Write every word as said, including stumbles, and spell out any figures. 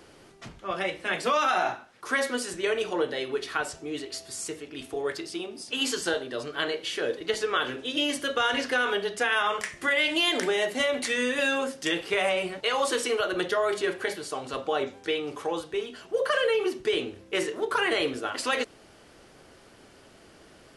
Oh, hey, thanks. Ah! Christmas is the only holiday which has music specifically for it, it seems. Easter certainly doesn't, and it should. Just imagine, Easter Bunny's coming to town, bringing with him tooth decay. It also seems like the majority of Christmas songs are by Bing Crosby. What kind of name is Bing? Is it? What kind of name is that? It's like a